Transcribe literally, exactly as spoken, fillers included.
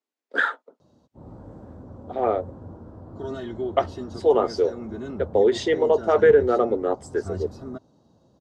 はい。あ、そうなんすよ。やっぱ美味しいもの食べるならもう夏ですね。